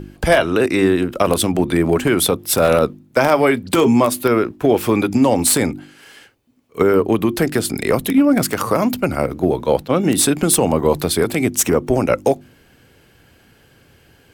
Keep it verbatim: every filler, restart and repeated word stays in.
Pell i alla som bodde i vårt hus att så här, det här var ju dummaste påfundet någonsin. Och då tänkte jag så, jag tycker det var ganska skönt med den här gågatan. Det var mysigt med en sommargata så jag tänker inte skriva på den där. Och